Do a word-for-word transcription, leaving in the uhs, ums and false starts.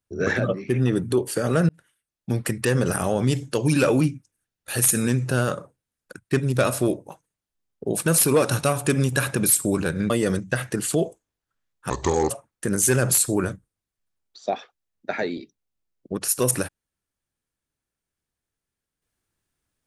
يعني. فكرتني بالضوء فعلا. ممكن تعمل عواميد طويلة قوي، بحيث ان انت تبني بقى فوق، وفي نفس الوقت هتعرف تبني تحت بسهولة، لأن المية من تحت لفوق هتعرف تنزلها بسهولة صح، ده حقيقي. وتستصلح